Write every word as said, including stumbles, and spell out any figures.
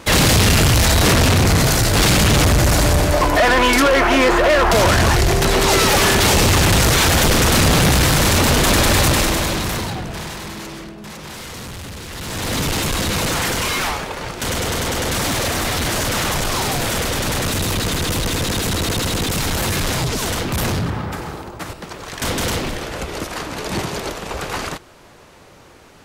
Enemy U A V is airborne.